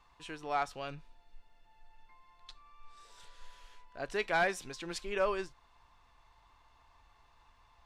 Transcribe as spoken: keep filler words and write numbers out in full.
Here's the last one. That's it, guys. Mister Mosquito is